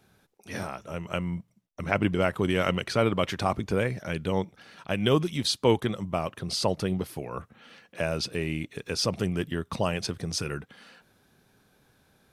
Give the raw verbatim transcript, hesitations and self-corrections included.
Yeah, I'm I'm I'm happy to be back with you. I'm excited about your topic today. I don't I know that you've spoken about consulting before as a as something that your clients have considered.